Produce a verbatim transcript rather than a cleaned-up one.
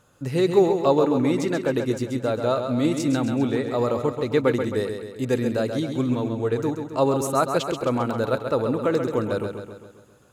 ಧೇಗೋ ಅವರು ಮೇಜಿನ ಕಡೆಗೆ ಜಿಗಿದಾಗ ಮೇಜಿನ ಮೂಲೆ ಅವರ ಹೊಟ್ಟೆಗೆ ಬಡಿದಿದೆ. ಇದರಿಂದಾಗಿ ಗುಲ್ಮವು ಒಡೆದು ಅವರು ಸಾಕಷ್ಟು ಪ್ರಮಾಣದ ರಕ್ತವನ್ನು ಕಳೆದುಕೊಂಡರು.